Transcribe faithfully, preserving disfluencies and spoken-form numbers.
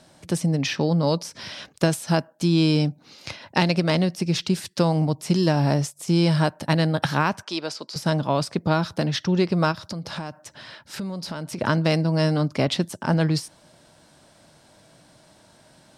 Das in den Shownotes. Das hat die eine gemeinnützige Stiftung, Mozilla heißt sie, hat einen Ratgeber sozusagen rausgebracht, eine Studie gemacht und hat fünfundzwanzig Anwendungen und Gadgets analysiert.